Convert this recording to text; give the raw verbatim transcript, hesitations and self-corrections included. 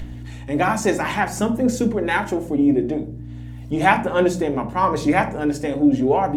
And God says, I have something supernatural for you to do. You have to understand my promise. You have to understand whose you are.